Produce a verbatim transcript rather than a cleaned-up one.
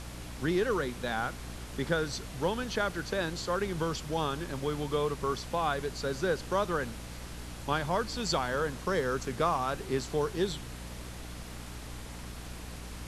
reiterate that, because Romans chapter ten, starting in verse one, and we will go to verse five, it says this: Brethren, my heart's desire and prayer to God is for Israel.